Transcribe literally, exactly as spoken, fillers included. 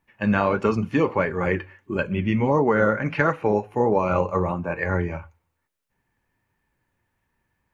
And now it doesn't feel quite right. Let me be more aware and careful for a while around that area.